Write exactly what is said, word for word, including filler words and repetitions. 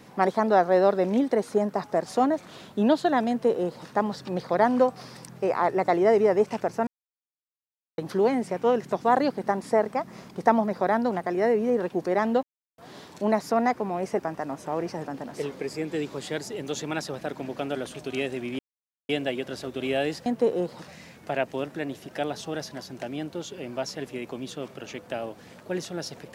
manejando alrededor de mil trescientas personas, y no solamente eh, estamos mejorando eh, la calidad de vida de estas personas, la influencia, todos estos barrios que están cerca, que estamos mejorando una calidad de vida y recuperando una zona como es el Pantanoso, a orillas del Pantanoso. El presidente dijo ayer, en dos semanas se va a estar convocando a las autoridades de vivienda y otras autoridades eh, para poder planificar las obras en asentamientos en base al fideicomiso proyectado. ¿Cuáles son las expectativas?